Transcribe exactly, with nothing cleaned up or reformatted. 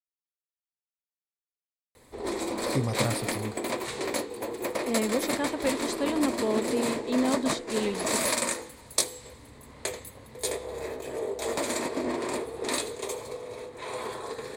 Τι ματράς αυτό? Εγώ σε κάθε περίπτωση θέλω να πω ότι είναι όντως η λογική.